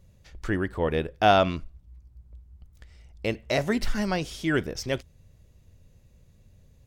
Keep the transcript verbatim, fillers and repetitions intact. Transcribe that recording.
pre-recorded. Um, and every time I hear this, now